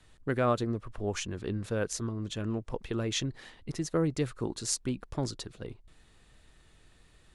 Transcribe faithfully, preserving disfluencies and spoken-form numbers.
Regarding the proportion of inverts among the general population, it is very difficult to speak positively.